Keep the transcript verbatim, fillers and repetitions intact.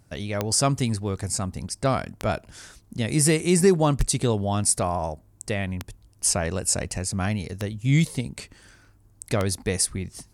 You go, well, some things work and some things don't. But you know, is there is there one particular wine style down in, say, let's say Tasmania, that you think goes best with